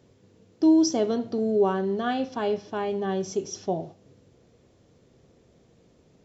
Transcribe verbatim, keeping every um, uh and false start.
two seven two one nine five five nine six four